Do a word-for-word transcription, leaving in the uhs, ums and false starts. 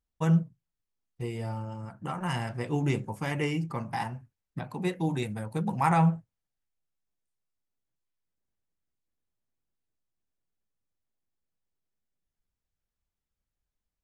Vâng, thì ờ, đó là về ưu điểm của Face ai đi. Còn bạn, bạn có biết ưu điểm về quét bằng mắt không?